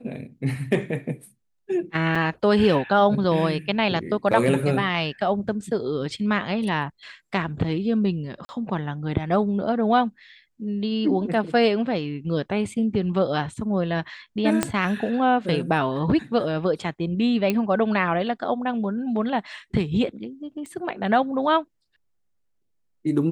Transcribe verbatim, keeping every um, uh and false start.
À, tôi hiểu các ông rồi. Cái này là tôi có Có đọc nghĩa là một cái không. bài các ông tâm sự ở trên mạng ấy, là cảm thấy như mình không còn là người đàn ông nữa đúng không? Đi uống cà phê cũng phải ngửa tay xin tiền vợ à, xong rồi là đi ăn sáng cũng ờ, phải Ừ. bảo huých vợ, vợ trả tiền đi và anh không có đồng nào, đấy là các ông đang muốn muốn là thể hiện cái, cái, cái sức mạnh đàn ông đúng không? Thì đúng